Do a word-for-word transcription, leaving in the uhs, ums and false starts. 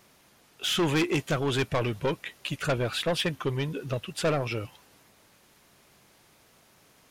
Sauvé est arrosée par le Boc qui traverse l'ancienne commune dans toute sa largeur.